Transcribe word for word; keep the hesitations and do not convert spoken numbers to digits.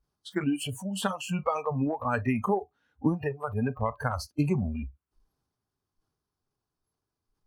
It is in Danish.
skal lyde til Fuglsang, Sydbank og Murgrej punktum d k. Uden dem var denne podcast ikke mulig.